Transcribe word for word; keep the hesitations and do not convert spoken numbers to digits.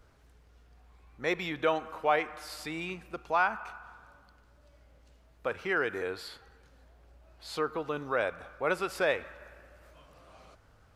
Maybe you don't quite see the plaque, but here it is, circled in red. What does it say?